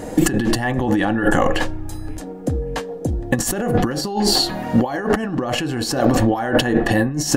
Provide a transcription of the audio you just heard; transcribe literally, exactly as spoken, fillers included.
to detangle the undercoat. Instead of bristles, wire pin brushes are set with wire type pins